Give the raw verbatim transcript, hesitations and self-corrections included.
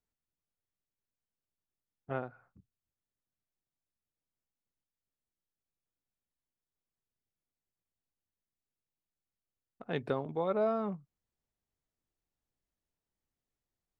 Ah, ah, então bora.